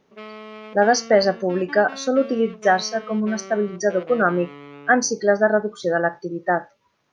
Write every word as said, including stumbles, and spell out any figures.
La despesa pública sol utilitzar-se com un estabilitzador econòmic en cicles de reducció de l'activitat.